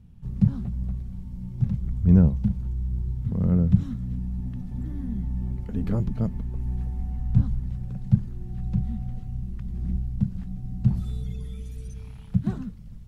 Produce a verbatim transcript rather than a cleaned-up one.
Mais non. Voilà. Allez, grimpe, grimpe.